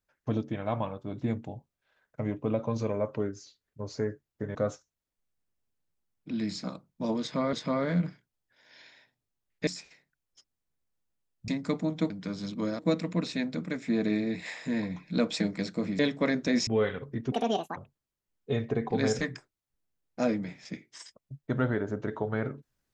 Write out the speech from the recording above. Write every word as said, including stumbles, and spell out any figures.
pues lo tiene a la mano todo el tiempo. En cambio, pues la consola, pues, no sé, tiene casa. Listo. Vamos a ver, a ver. Este, cinco punto. Entonces voy a cuatro por ciento prefiere eh, la opción que escogí. El cuarenta y cinco. Bueno, ¿y tú ¿Qué prefieres, Juan? Entre comer, Este, ah, dime, sí. ¿qué prefieres? ¿Entre comer